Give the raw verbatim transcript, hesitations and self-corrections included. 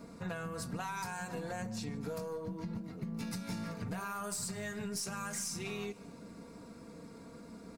And I was blind and let you go. Now since I see